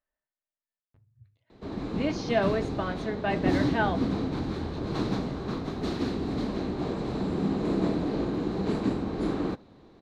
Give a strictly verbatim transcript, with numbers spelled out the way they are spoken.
This show is sponsored by BetterHelp.